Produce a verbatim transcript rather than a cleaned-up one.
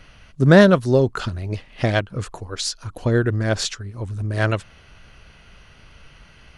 The man of low cunning had, of course, acquired a mastery over the man of